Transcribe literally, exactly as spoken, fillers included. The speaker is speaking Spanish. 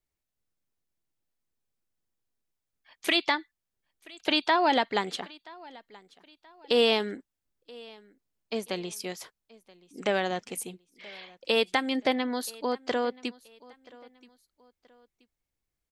Frita, frita o a la plancha. Em, es deliciosa, de verdad que sí. Eh, también tenemos otro tipo,